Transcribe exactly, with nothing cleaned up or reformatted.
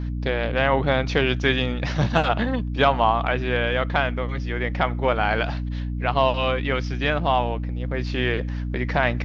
对，但是我可能确实最近比较忙，而且要看的东西有点看不过来了。然后有时间的话，我肯定会去会去看一看。